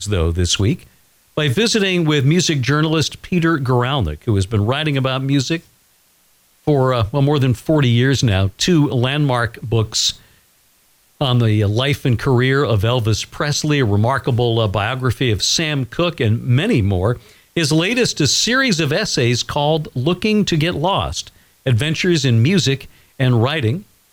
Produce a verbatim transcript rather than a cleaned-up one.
though, this week by visiting with music journalist Peter Guralnick, who has been writing about music for uh, well more than forty years now. Two landmark books on the life and career of Elvis Presley, a remarkable uh, biography of Sam Cooke, and many more. His latest, a series of essays called Looking to Get Lost, Adventures in Music and Writing.